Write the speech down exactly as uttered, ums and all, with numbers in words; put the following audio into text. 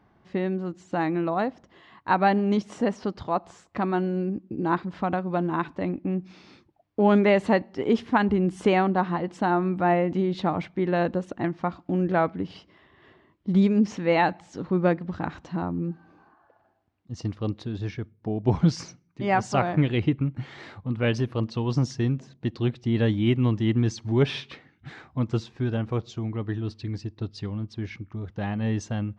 Film sozusagen läuft. Aber nichtsdestotrotz kann man nach wie vor darüber nachdenken. Und er ist halt, ich fand ihn sehr unterhaltsam, weil die Schauspieler das einfach unglaublich liebenswert rübergebracht haben. Es sind französische Bobos, die ja, über Sachen reden. Und weil sie Franzosen sind, bedrückt jeder jeden und jedem ist wurscht. Und das führt einfach zu unglaublich lustigen Situationen zwischendurch. Der eine ist ein